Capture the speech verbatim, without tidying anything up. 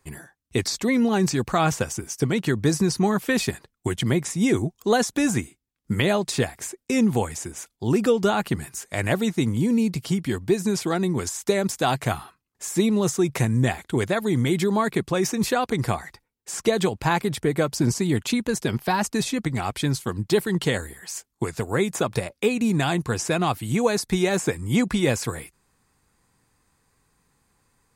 It streamlines your processes to make your business more efficient, which makes you less busy. Mail checks, invoices, legal documents, and everything you need to keep your business running with Stamps dot com. Seamlessly connect with every major marketplace and shopping cart. Schedule package pickups and see your cheapest and fastest shipping options from different carriers, with rates up to eighty-nine percent off U S P S and U P S rates.